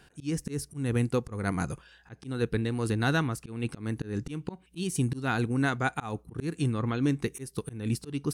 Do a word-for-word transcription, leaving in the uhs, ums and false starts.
y este es un evento programado. Aquí no dependemos de nada más que únicamente del tiempo y sin duda alguna va a ocurrir, y normalmente esto en el histórico